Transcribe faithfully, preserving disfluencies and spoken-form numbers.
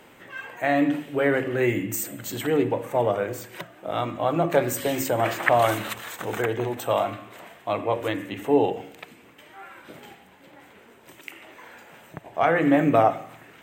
and where it leads, which is really what follows. Um, I'm not going to spend so much time, or very little time, on what went before. I remember